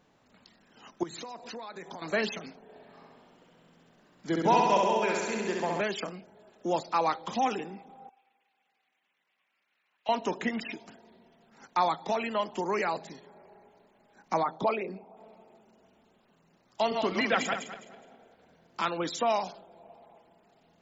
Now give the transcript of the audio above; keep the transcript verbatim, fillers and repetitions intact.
We saw throughout the convention, the bulk of what we have seen in the convention was our calling unto kingship, our calling unto royalty, our calling unto leadership. And we saw